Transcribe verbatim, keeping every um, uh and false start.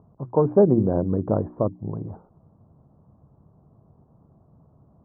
Of course, any man may die suddenly.